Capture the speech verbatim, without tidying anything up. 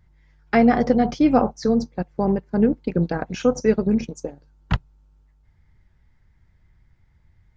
Eine alternative Auktionsplattform mit vernünftigem Datenschutz wäre wünschenswert.